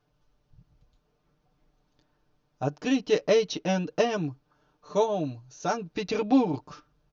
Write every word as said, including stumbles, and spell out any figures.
открытие эйч энд эм home санкт петербург